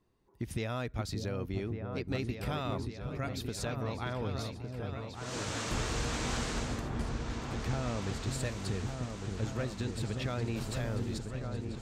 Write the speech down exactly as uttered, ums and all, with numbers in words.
If the eye passes over you, it may be calm, perhaps for several hours. The calm is deceptive, as residents of a Chinese town